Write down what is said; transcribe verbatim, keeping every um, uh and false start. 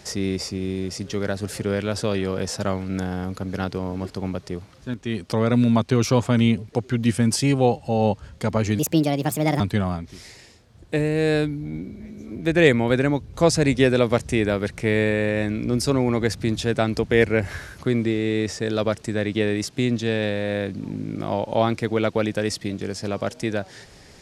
Si, si, si giocherà sul filo del rasoio e sarà un, un campionato molto combattivo. Senti, troveremo un Matteo Ciofani un po' più difensivo o capace di spingere, di farsi vedere tanto in avanti? Eh, vedremo, vedremo cosa richiede la partita, perché non sono uno che spinge tanto per, quindi se la partita richiede di spingere ho, ho anche quella qualità di spingere, se la partita